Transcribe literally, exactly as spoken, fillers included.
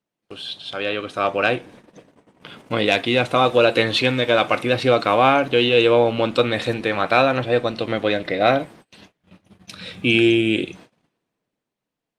pues sabía yo que estaba por ahí. Bueno, y aquí ya estaba con la tensión de que la partida se iba a acabar, yo ya llevaba un montón de gente matada, no sabía cuántos me podían quedar. Y,